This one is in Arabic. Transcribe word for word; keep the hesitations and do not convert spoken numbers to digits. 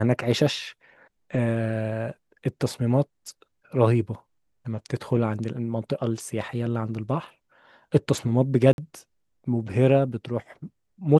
هناك عشش. آه، التصميمات رهيبة. لما بتدخل عند المنطقة السياحية اللي عند البحر، التصميمات بجد مبهرة. بتروح